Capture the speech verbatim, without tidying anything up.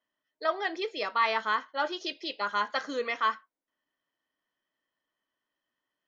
แล้วเงินที่เสียไปอะคะแล้วที่คิดผิดอะคะจะคืนไหมคะ